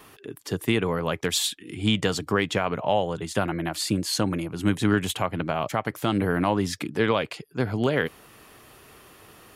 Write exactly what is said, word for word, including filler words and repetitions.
to Theodore, like there's he does a great job at all that he's done. I mean, I've seen so many of his movies. We were just talking about Tropic Thunder and all these. They're like they're hilarious.